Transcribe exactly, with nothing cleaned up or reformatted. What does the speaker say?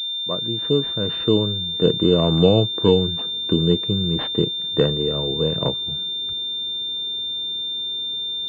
But research has shown that they are more prone to making mistakes than they are aware of.